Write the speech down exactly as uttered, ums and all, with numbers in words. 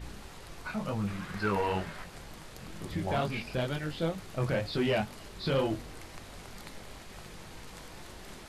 I don't know when Zillow was two thousand seven launched. Or so. Okay, so yeah, so